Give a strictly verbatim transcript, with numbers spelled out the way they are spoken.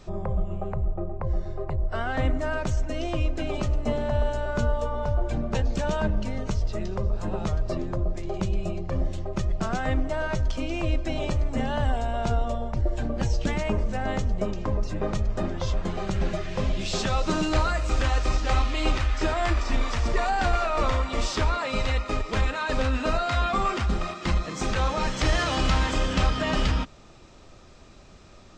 I'm not sleeping now. The dark is too hard to beat. I'm not keeping now the strength I need to push me. You show the lights that stop me turn to stone. You shine it when I'm alone, and so I tell myself that